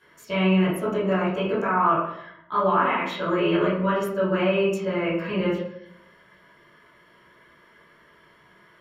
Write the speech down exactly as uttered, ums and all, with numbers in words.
staying, and it's something that I think about a lot actually. Like, what is the way to kind of